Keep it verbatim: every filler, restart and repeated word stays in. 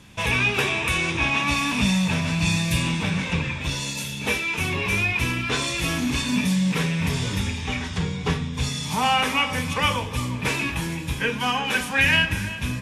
Hard luck and trouble is my only friend.